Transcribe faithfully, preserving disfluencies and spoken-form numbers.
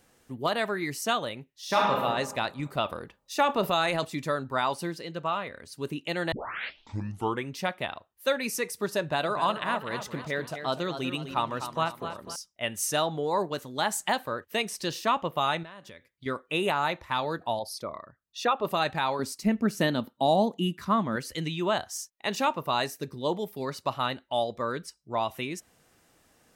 Whatever you're selling, Shopify's got you covered. Shopify helps you turn browsers into buyers with the internet converting checkout. thirty-six percent better, better on, on average, average compared, compared to other, to other leading, leading commerce, commerce platforms. platforms. And sell more with less effort thanks to Shopify Magic, your A I-powered all-star. Shopify powers ten percent of all e-commerce in the U S, and Shopify's the global force behind Allbirds, Rothy's,